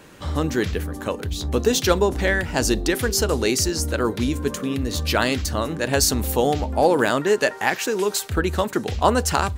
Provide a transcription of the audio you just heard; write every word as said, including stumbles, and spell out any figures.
one hundred different colors. But this jumbo pair has a different set of laces that are weaved between this giant tongue that has some foam all around it that actually looks pretty comfortable. On the top,